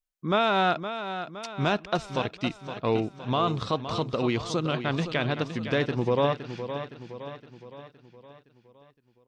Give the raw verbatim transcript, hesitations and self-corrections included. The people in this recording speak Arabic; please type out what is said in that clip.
ما ما تأثر كتير أو ما انخض خض قوي، خصوصا إنه إحنا عم نحكي عن هدف في بداية المباراة